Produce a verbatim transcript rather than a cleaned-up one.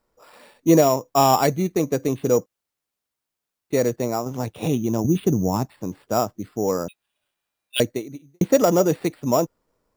You know, uh, I do think that things should open the other thing, I was like, "Hey, you know, we should watch some stuff before" like, they they said another six months